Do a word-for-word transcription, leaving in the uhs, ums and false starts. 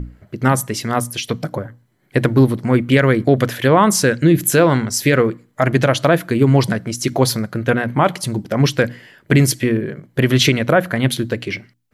пятнадцатый-семнадцатый, что-то такое. Это был вот мой первый опыт фриланса. Ну и в целом сферу арбитраж трафика, ее можно отнести косвенно к интернет-маркетингу, потому что, в принципе, привлечение трафика, они абсолютно такие же.